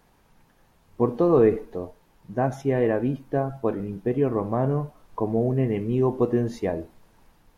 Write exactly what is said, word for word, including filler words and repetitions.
Por todo esto, Dacia era vista por el Imperio romano como un enemigo potencial.